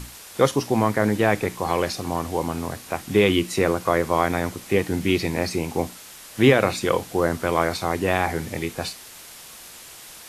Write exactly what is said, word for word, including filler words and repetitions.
Joskus kun mä oon käynyt jääkiekkohallissa, mä oon huomannut, että D J:t siellä kaivaa aina jonkun tietyn biisin esiin, kun vierasjoukkueen pelaaja saa jäähyn, eli tässä